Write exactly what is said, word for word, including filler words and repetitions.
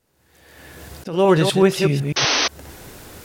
The Lord is with you.